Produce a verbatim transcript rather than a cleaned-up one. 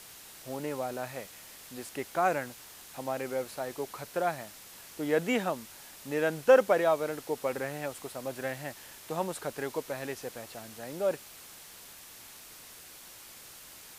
होने वाला है, जिसके कारण हमारे व्यवसाय को खतरा है। तो यदि हम निरंतर पर्यावरण को पढ़ रहे हैं, उसको समझ रहे हैं, तो हम उस खतरे को पहले से पहचान जाएंगे और